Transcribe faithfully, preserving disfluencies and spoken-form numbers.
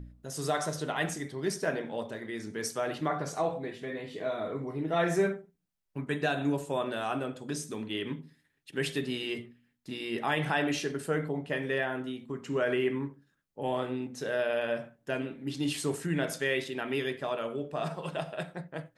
dass du sagst, dass du der einzige Tourist an dem Ort da gewesen bist, weil ich mag das auch nicht, wenn ich äh, irgendwo hinreise und bin dann nur von äh, anderen Touristen umgeben. Ich möchte die, die einheimische Bevölkerung kennenlernen, die Kultur erleben und äh, dann mich nicht so fühlen, als wäre ich in Amerika oder Europa oder